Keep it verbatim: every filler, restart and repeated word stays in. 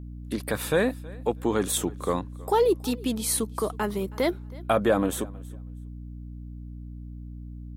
Il caffè oppure il succo? Quali tipi di succo avete? Abbiamo il succo